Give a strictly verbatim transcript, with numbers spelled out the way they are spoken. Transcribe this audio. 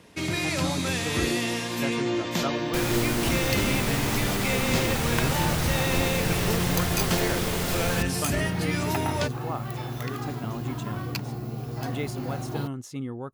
Are your technology challenges? I'm Jason Whetstone, Senior Work